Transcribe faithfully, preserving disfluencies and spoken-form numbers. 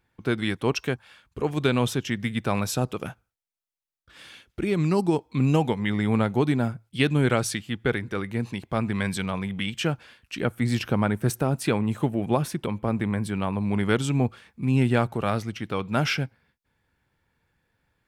U te dvije točke provode noseći digitalne satove. Prije mnogo, mnogo milijuna godina jednoj rasi hiperinteligentnih pandimenzionalnih bića, čija fizička manifestacija u njihovu vlastitom pandimenzionalnom univerzumu nije jako različita od naše,